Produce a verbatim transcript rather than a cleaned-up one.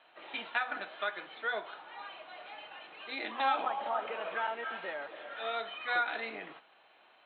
He's having a fucking stroke. Ian, no! Oh my god, you're gonna drown in there. Oh god, Ian.